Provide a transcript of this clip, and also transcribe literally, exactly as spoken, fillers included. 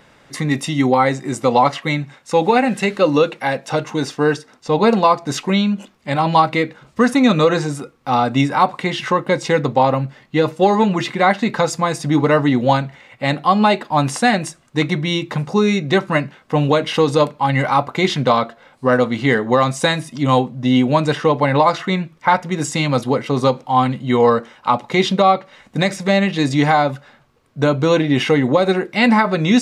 between the T U Is is the lock screen. So we'll go ahead and take a look at TouchWiz first. So I'll go ahead and lock the screen and unlock it. First thing you'll notice is uh, these application shortcuts here at the bottom. You have four of them, which you could actually customize to be whatever you want. And unlike on Sense, they could be completely different from what shows up on your application dock right over here. Where on Sense, you know, the ones that show up on your lock screen have to be the same as what shows up on your application dock. The next advantage is you have the ability to show your weather and have a news